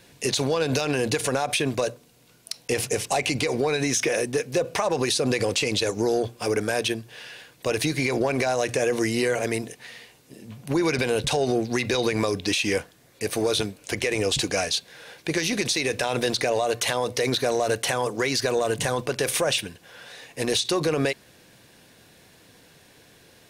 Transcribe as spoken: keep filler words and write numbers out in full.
it's a one and done and a different option, but if if I could get one of these guys, they're probably someday going to change that rule, I would imagine. But if you could get one guy like that every year, I mean, we would have been in a total rebuilding mode this year if it wasn't for getting those two guys. Because you can see that Donovan's got a lot of talent, Deng's got a lot of talent, Ray's got a lot of talent, but they're freshmen. And they're still going to make